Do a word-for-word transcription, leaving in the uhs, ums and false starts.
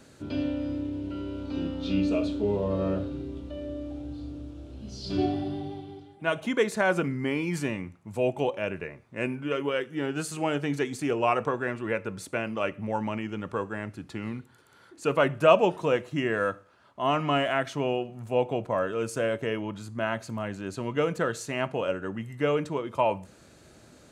G sus four. Now, Cubase has amazing vocal editing. And you know, this is one of the things that you see a lot of programs where you have to spend like more money than the program to tune. So if I double click here on my actual vocal part, let's say, okay, we'll just maximize this and we'll go into our sample editor. We could go into what we call